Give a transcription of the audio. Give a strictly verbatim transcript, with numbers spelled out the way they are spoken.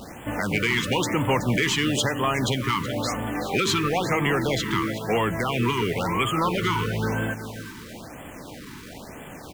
and today's most important issues, headlines, and comments. Listen right on your desktop or download and listen on the go.